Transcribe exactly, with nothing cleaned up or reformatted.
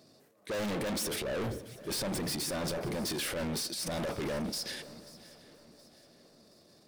going against the flow. There's some things he stands up against, his friends stand up against.